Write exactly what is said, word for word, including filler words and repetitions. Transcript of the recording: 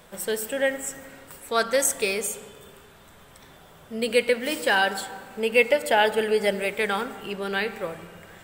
So students, for this case, negatively charged, negative charge will be generated on ebonite rod.